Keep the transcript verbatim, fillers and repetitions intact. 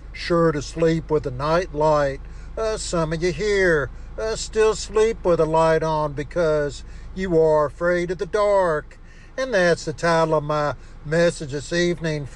Sure to sleep with a night light. Uh, some of you here uh, still sleep with a light on because you are afraid of the dark. And that's the title of my message this evening.